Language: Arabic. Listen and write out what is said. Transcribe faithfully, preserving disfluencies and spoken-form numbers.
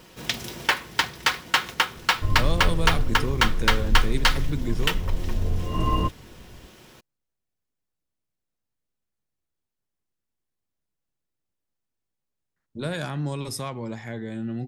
اه اه بلعب جيتار. انت انت ايه بتحب الجيتار؟ لا يا عم، ولا صعب ولا حاجة، يعني انا